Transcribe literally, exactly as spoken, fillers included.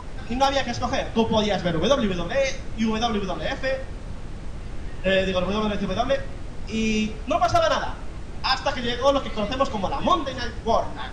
y no había que escoger. Tú podías ver W W E y W W F, eh, digo W W E, y no pasaba nada hasta que llegó lo que conocemos como la Monday Night War.